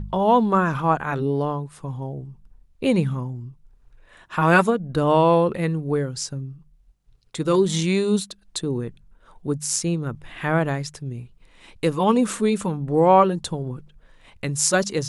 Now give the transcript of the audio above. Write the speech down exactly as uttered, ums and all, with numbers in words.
All my heart I long for home, any home, however dull and wearisome. To those used to it would seem a paradise to me, if only free from brawl and tumult, and such as